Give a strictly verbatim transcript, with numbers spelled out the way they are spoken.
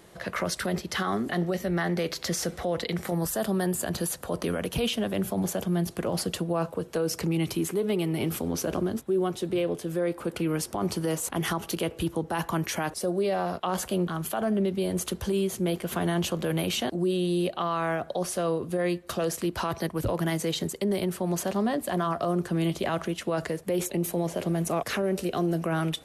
across twenty towns, and with a mandate to support informal settlements and to support the eradication of informal settlements, but also to work with those communities living in the informal settlements. We want to be able to very quickly respond to this and help to get people back on track. So we are asking um, fellow Namibians to please make a financial donation. We are also very closely partnered with organizations in the informal settlements, and our own community outreach workers based in informal settlements are currently on the ground